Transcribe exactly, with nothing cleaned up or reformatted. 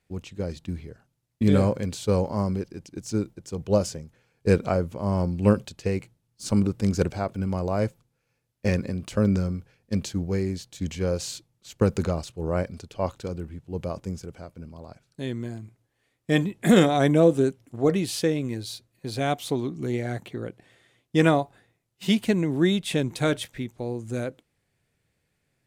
what you guys do here, you yeah. know, and so um, it, it, it's a it's a blessing. It I've um, learned to take some of the things that have happened in my life and and turn them into ways to just spread the gospel, right, and to talk to other people about things that have happened in my life. Amen. And I know that what he's saying is is absolutely accurate. You know, he can reach and touch people that